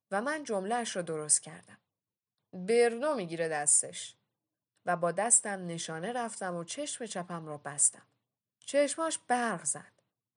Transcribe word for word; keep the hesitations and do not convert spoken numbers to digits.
و من جملهش رو درست کردم. برنو میگیره دستش. و با دستم نشانه رفتم و چشم چپم را بستم. چشماش برق زد.